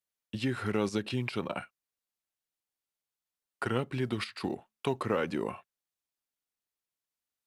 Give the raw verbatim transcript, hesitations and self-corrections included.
Їх гра закінчена. Краплі дощу. Ток радіо.